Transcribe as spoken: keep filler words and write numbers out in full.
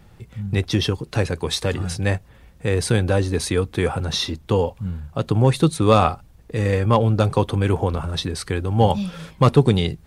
熱中症対策をしたりですね、はいえー、そういうの大事ですよという話と、うん、あともう一つは、えーまあ、温暖化を止める方の話ですけれども、えーまあ、特に